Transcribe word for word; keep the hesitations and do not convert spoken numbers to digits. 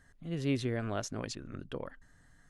It is easier and less noisy than the door.